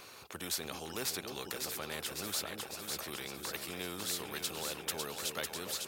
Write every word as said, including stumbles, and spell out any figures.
producing a holistic look at the financial news cycle, including breaking news, original editorial perspectives,